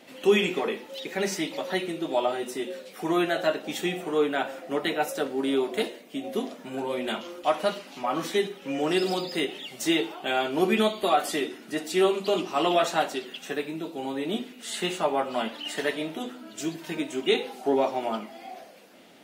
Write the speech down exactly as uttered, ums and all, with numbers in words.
তৈরি করে। এখানে সেই কথাই কিন্তু বলা হয়েছে, ফুরোয় না তার কিছুই ফুরোয় না, নোটে গাছটা বুড়িয়ে ওঠে কিন্তু মুড়োয় না। অর্থাৎ মানুষের মনের মধ্যে যে নবীনত্ব আছে, যে চিরন্তন ভালোবাসা আছে, সেটা কিন্তু কোনোদিনই শেষ হবার নয়, সেটা কিন্তু যুগ থেকে যুগে প্রবাহমান।